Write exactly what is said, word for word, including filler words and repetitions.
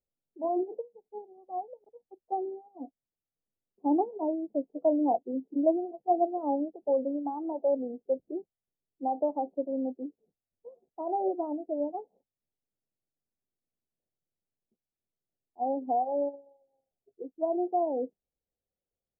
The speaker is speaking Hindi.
बोलने तो सकते हैं भाई, मेरे को खुद करनी है है ना भाई, सच्ची करनी आती। लेकिन वैसे अगर मैं आऊंगी तो बोल दूंगी मैम मैं तो लीव पे थी, मैं तो हॉस्पिटल में थी, है ना, ये बहाने चाहिए ना। अरे है, इस वाले का है।